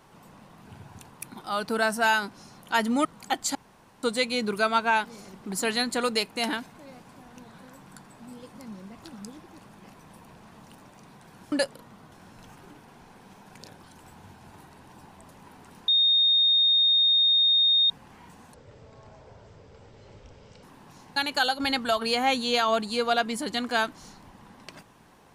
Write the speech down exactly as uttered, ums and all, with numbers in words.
और थोड़ा सा आज मूड अच्छा, सोचे कि दुर्गा माँ का विसर्जन चलो देखते हैं। एक अलग मैंने ब्लॉग लिया है ये, और ये वाला विसर्जन का